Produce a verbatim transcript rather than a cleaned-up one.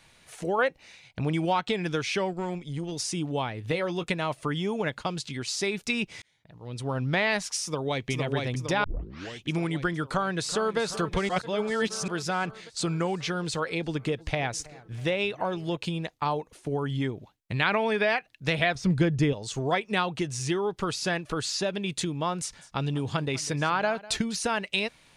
for it. And when you walk into their showroom, you will see why. They are looking out for you when it comes to your safety. Everyone's wearing masks. They're wiping so everything wipes, down. Wipes, Even when you bring your car into service, they're putting receivers on so no germs are able to get past. They are looking out for you. And not only that, they have some good deals. Right now, get zero percent for seventy-two months on the new Hyundai Sonata, Tucson, and